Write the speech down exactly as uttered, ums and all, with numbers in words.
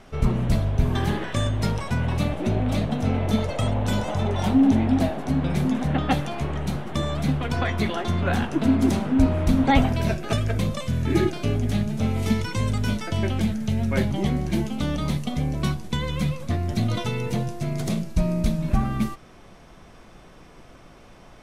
Looks like he likes that. Thanks.